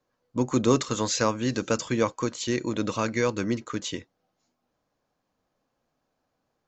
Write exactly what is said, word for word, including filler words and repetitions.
Beaucoup d'autres ont servi de patrouilleurs côtiers ou de dragueurs de mines côtiers.